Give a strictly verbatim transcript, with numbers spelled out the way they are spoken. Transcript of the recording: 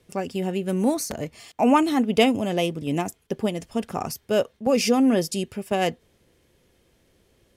like you have even more so. On one hand, we don't want to label you, and that's the point of the podcast. But what genres do you prefer